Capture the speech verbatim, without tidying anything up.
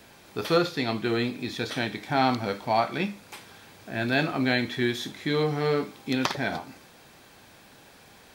The first thing I'm doing is just going to calm her quietly, and then I'm going to secure her in a towel.